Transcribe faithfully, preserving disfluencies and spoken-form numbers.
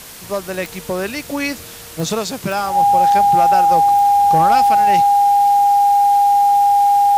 del equipo de Liquid. Nosotros esperábamos, por ejemplo, a Dardoch con Olaf en el